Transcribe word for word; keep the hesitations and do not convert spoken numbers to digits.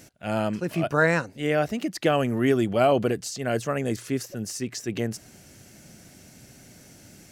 Um, Cliffy I, Brown. Yeah, I think it's going really well, but it's, you know, it's running these fifth and sixth against